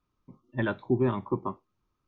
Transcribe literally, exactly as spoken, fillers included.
Elle a trouvé un copain.